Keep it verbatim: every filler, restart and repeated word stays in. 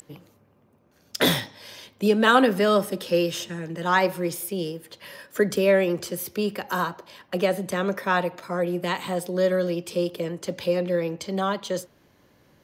The amount of vilification that I've received for daring to speak up against a Democratic Party that has literally taken to pandering to not just